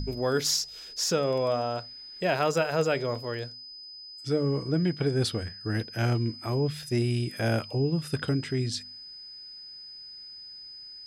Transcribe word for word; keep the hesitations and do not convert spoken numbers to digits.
worse. So uh, yeah, how's that? How's that going for you? So let me put it this way, right? Um, all of the uh, all of the countries